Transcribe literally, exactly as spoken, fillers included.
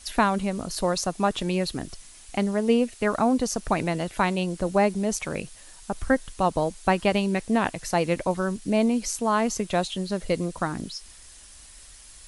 found him a source of much amusement, and relieved their own disappointment at finding the Weg mystery a pricked bubble by getting McNutt excited over many sly suggestions of hidden crimes.